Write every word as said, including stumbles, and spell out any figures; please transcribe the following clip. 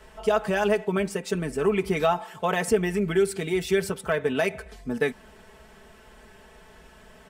क्या ख्याल है कमेंट सेक्शन में जरूर लिखिएगा और ऐसे अमेजिंग वीडियोस के लिए शेयर, सब्सक्राइब एंड लाइक। मिलते हैं।